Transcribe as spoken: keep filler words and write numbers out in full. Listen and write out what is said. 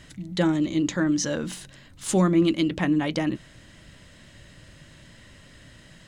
done in terms of forming an independent identity.